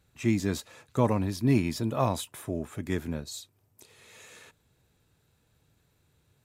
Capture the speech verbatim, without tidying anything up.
Jesus got on his knees and asked for forgiveness.